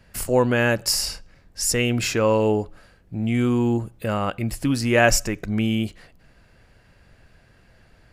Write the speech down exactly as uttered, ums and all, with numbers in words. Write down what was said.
format, same show, new uh, enthusiastic me.